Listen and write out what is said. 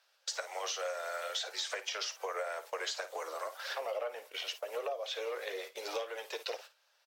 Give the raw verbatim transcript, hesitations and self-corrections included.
estamos uh, satisfechos por, uh, por este acuerdo, ¿no? Una gran empresa española va a ser eh, indudablemente Tro.